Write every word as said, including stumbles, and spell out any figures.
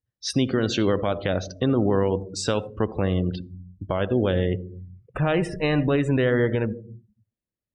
sneaker and streetwear podcast in the world, self-proclaimed, by the way. Kais and Blazendary are going to